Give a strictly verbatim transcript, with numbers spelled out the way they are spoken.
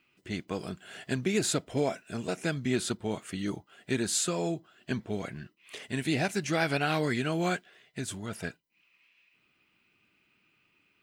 people and, and be a support and let them be a support for you. It is so important. And if you have to drive an hour, you know what? It's worth it.